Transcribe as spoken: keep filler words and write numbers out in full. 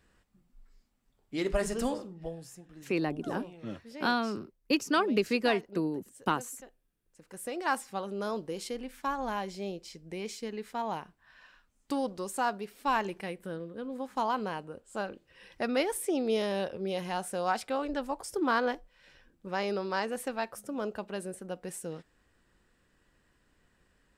E ele parecia tão bom, simples. Feel Aguilar. Um, it's not gente, difficult vai, to você, pass. Você fica, você fica sem graça. Você fala, não, deixa ele falar, gente. Deixa ele falar. Tudo, sabe? Fale, Caetano. Eu não vou falar nada, sabe? É meio assim minha, minha reação. Eu acho que eu ainda vou acostumar, né? Vai indo mais, aí você vai acostumando com a presença da pessoa.